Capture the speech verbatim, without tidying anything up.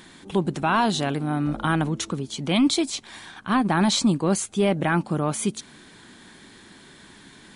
Klub dva želi vam Ana Vučković-Denčić, a današnji gost je Branko Rosić.